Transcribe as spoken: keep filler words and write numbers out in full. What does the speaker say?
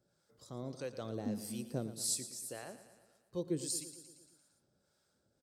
prendre dans la vie comme succès pour que je suis